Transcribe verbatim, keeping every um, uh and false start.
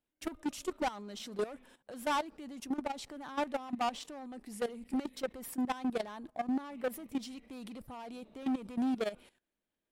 çok güçlükle anlaşılıyor. Özellikle de Cumhurbaşkanı Erdoğan başta olmak üzere hükümet cephesinden gelen, onlar gazetecilikle ilgili faaliyetleri nedeniyle